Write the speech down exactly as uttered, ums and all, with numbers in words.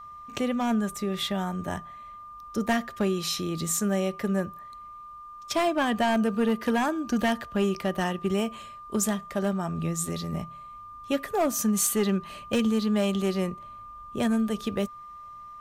Terimi anlatıyor şu anda. Dudak payı şiiri Suna Yakın'ın. Çay bardağında bırakılan dudak payı kadar bile uzak kalamam gözlerine. Yakın olsun isterim ellerime ellerin, yanındaki bet